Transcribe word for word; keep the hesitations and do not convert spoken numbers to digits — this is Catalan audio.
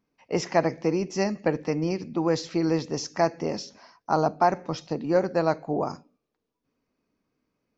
Es caracteritzen per tenir dues files d'escates a la part posterior de la cua.